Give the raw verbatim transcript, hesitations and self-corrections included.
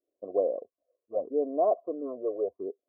and Wales. Right. If you're not familiar with it,